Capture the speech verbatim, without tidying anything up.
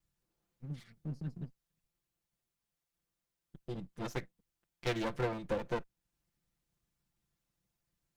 Y entonces quería preguntarte,